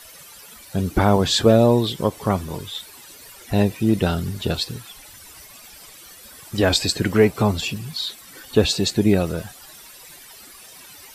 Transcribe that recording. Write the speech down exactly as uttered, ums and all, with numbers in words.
When power swells or crumbles, have you done justice? Justice to the great conscience, justice to the other,